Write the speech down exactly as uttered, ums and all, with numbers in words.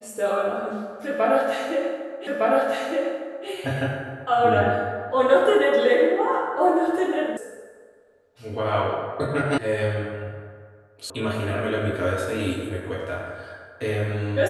Este, ahora, prepárate, prepárate. Ahora, o no tener lengua o no tener... Wow. eh, imaginármelo en mi cabeza y, y me cuesta. Eh,